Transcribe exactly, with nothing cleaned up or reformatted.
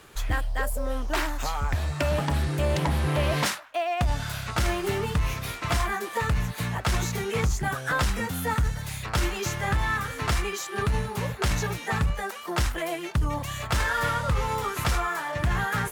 That, that's mon blush. Eh, eh, eh. Beni garantat, atunci când ești la încălțat. Ești da, ești nu, niciodată cum vrei tu. Auzi doar las